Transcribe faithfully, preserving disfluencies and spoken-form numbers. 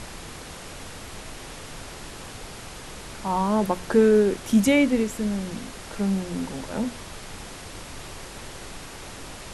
아, 막 그 디제이들이 쓰는 그런 건가요?